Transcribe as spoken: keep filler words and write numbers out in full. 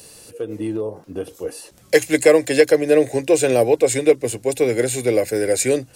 defendido después. Explicaron que ya caminaron juntos en la votación del presupuesto de egresos de la Federación,